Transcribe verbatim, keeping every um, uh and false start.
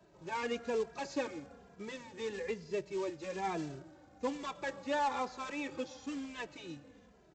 ذلك القسم من ذي العزة والجلال. ثم قد جاء صريح السنة